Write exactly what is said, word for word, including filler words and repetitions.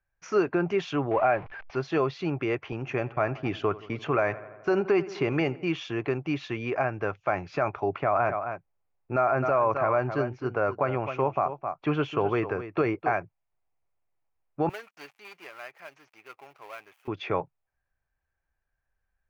四跟第十五案则是由性别平权团体所提出来，针对前面第十跟第十一案的反向投票案。那按照台湾政治的惯用说法，就是所谓的对案。我们仔细一点来看这几个公投案的诉求。